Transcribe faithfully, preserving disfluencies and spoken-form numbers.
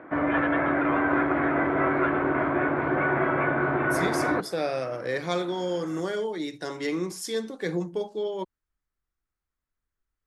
Sí, sí, o sea, es algo nuevo y también siento que es un poco